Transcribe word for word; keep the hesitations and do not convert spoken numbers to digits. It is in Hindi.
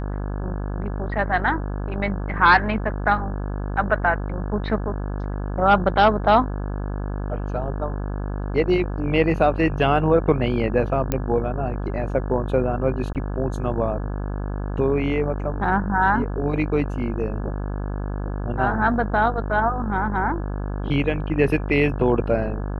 भी पूछा था ना कि मैं हार नहीं सकता हूँ। अब बताती हूँ, पूछो कुछ। तो आप बताओ बताओ। अच्छा मतलब यदि मेरे हिसाब से जानवर तो नहीं है, जैसा आपने बोला ना कि ऐसा कौन सा जानवर जिसकी पूंछ ना बाहर, तो ये मतलब हाँ ये हाँ और ही कोई चीज है है ना। हाँ हाँ बताओ बताओ हाँ हाँ। हिरन की जैसे तेज दौड़ता है,